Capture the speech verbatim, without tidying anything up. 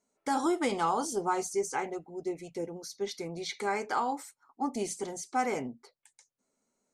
Darüber hinaus weist es eine gute Witterungsbeständigkeit auf und ist transparent.